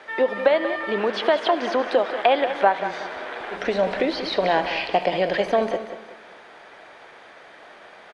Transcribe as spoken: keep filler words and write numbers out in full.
urbaine, les motivations des auteurs, elles, varient. De plus en plus, sur la, la période récente,